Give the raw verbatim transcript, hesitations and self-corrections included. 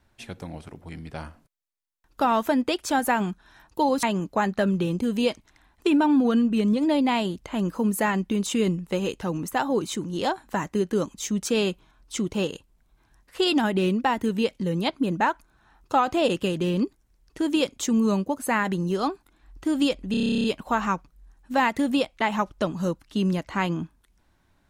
Có phân tích cho rằng cô Ảnh quan tâm đến thư viện vì mong muốn biến những nơi này thành không gian tuyên truyền về hệ thống xã hội chủ nghĩa và tư tưởng Juche, chủ thể. Khi nói đến ba thư viện lớn nhất miền Bắc, có thể kể đến Thư viện Trung ương Quốc gia Bình Nhưỡng, Thư viện Viện Khoa học và Thư viện Đại học Tổng hợp Kim Nhật Thành.